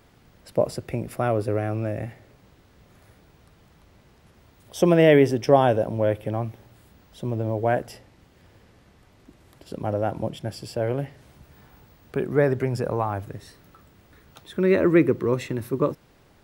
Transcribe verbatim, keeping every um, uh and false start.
Spots of pink flowers around there. Some of the areas are dry that I'm working on. Some of them are wet. Doesn't matter that much necessarily. But it really brings it alive, this. Just going to get a rigger brush, and if we've got